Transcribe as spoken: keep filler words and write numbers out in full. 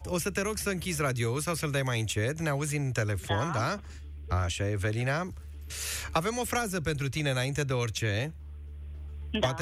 O să te rog să închizi radio sau să-l dai mai încet. Ne auzi în telefon, da? da? Așa, Evelina. Avem o frază pentru tine înainte de orice. Da. Poate